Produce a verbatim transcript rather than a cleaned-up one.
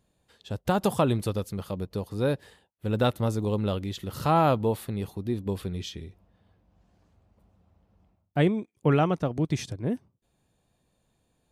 שאתה תוכל למצוא את עצמך בתוך זה, ולדעת מה זה גורם להרגיש לך באופן ייחודי ובאופן אישי. האם עולם התרבות ישתנה?